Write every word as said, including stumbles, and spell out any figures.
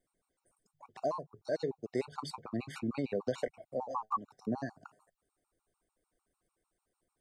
اه كنت قالب كنت جايب خمسة وتمانين في المية وداخل اه كنت تمام.